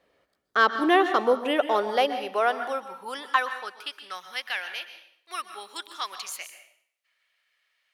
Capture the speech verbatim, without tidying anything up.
আপোনাৰ সামগ্ৰীৰ অনলাইন বিৱৰণবোৰ ভুল আৰু সঠিক নহয় কাৰণে মোৰ বহুত খং উঠিছে।